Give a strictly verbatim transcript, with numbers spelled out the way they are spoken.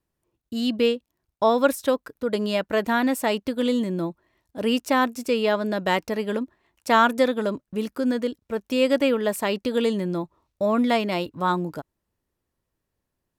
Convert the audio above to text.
EBay, Overstock തുടങ്ങിയ പ്രധാന സൈറ്റുകളിൽ നിന്നോ റീചാർജ് ചെയ്യാവുന്ന ബാറ്ററികളും ചാർജറുകളും വിൽക്കുന്നതിൽ പ്രത്യേകതയുള്ള സൈറ്റുകളിൽ നിന്നോ ഓൺലൈനായി വാങ്ങുക.